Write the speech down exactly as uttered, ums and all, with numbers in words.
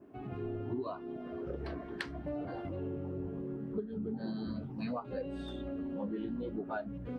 Gua bener-bener mewah guys. Mobil ini bukan